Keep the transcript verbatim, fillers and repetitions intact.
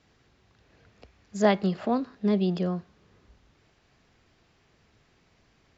задний фон на видео